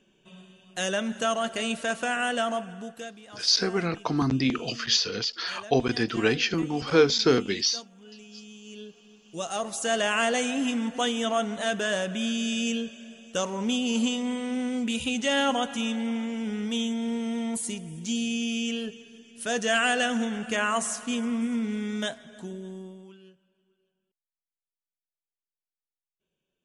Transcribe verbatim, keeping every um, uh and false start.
Several commanding officers over the duration of her service. وأرسل عليهم طيرا أبابيل ترميهم بحجارة من سجيل فجعلهم كعصف مأكول.